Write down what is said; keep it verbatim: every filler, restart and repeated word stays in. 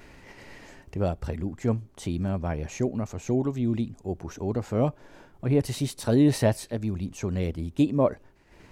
Det var Præludium, tema og variationer for soloviolin, opus otteogfyrre, og her til sidst tredje sats af violinsonate i G-mol,